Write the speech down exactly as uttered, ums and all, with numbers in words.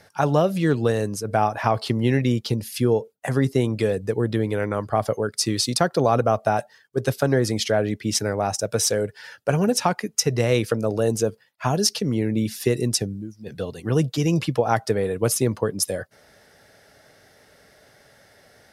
I love your lens about how community can fuel everything good that we're doing in our nonprofit work too. So you talked a lot about that with the fundraising strategy piece in our last episode, but I want to talk today from the lens of how does community fit into movement building, really getting people activated? What's the importance there?